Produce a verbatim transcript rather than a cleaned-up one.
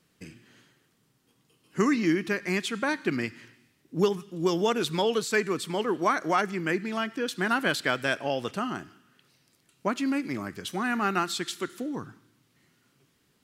Who are you to answer back to me? Will, will what is molded say to its molder, why, why have you made me like this? Man, I've asked God that all the time. Why'd you make me like this? Why am I not six foot four?